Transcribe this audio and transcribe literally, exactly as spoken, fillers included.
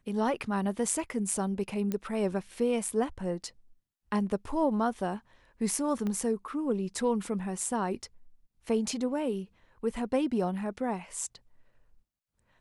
In like manner the second son became the prey of a fierce leopard. And the poor mother, who saw them so cruelly torn from her sight, fainted away, with her baby on her breast.